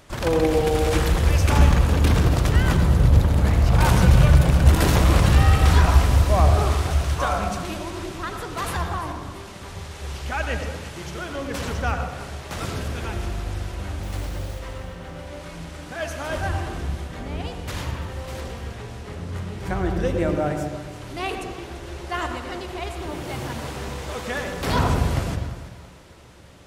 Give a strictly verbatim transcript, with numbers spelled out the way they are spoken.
Kann mich drehen, Leon, Guys. Nate! Da, wir können die Felsen hochklettern. Okay. Los.